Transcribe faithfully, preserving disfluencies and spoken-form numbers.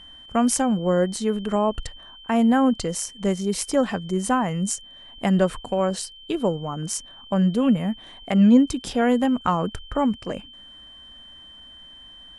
From some words you've dropped, I notice that you still have designs, and of course evil ones, on Dunir and mean to carry them out promptly.